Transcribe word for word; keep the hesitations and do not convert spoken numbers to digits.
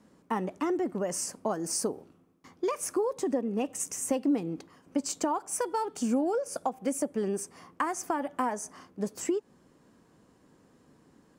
and ambiguous also. Let's go to the next segment, which talks about roles of disciplines as far as the three